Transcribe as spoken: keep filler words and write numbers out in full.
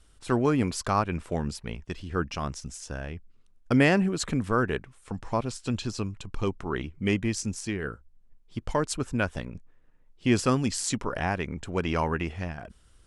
Sir William Scott informs me that he heard Johnson say, "A man who is converted from Protestantism to Popery may be sincere. He parts with nothing. He is only superadding to what he already had."